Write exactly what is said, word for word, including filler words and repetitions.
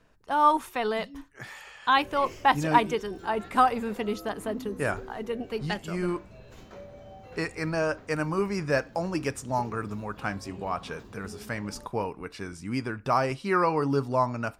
Oh, Philip. I thought better. You know, I didn't. I can't even finish that sentence. Yeah. I didn't think you, better. You, in a in a movie that only gets longer the more times you watch it, there's a famous quote, which is, "You either die a hero or live long enough